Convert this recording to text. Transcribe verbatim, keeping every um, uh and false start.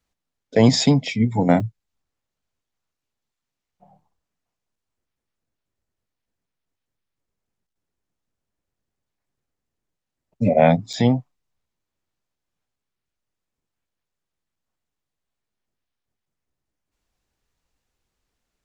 Tem incentivo, né? É, sim,